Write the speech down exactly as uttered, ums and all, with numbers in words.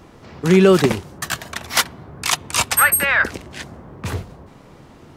Reloading. Right there.